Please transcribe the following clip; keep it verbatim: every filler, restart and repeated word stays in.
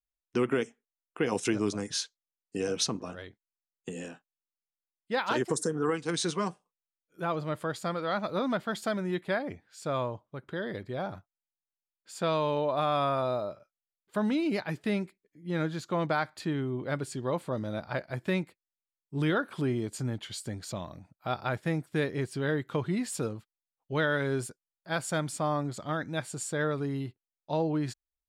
They were great. Great all three of those nights. Yeah, there was some bad. Right. Yeah. Yeah. Was that I your first time at the Roundhouse as well? That was my first time at the Roundhouse. That was my first time in the U K. So, like, period. Yeah. So, uh, for me, I think, you know, just going back to Embassy Row for a minute, I, I think lyrically it's an interesting song. Uh, I think that it's very cohesive, whereas S M songs aren't necessarily always